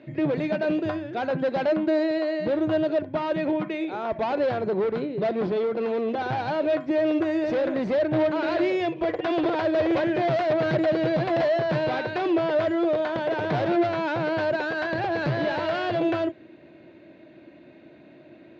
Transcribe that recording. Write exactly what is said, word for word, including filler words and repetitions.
வெளி கடந்து கடந்து கடந்து விருதுநகர் பாதை கூடி பாதையானது கூடி வரிசையுடன் ஒன்றாக சேர்ந்து சேர்ந்து சேர்ந்து ஆரியம் பட்டம் மாலை பட்டம் வருவாரா வருவாரா